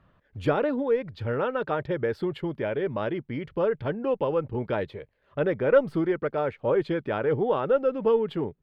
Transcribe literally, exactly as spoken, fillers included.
જ્યારે હું એક ઝરણાના કાંઠે બેસું છું ત્યારે મારી પીઠ પર ઠંડો પવન ફૂંકાય છે અને ગરમ સૂર્યપ્રકાશ હોય છે ત્યારે હું આનંદ અનુભવું છું.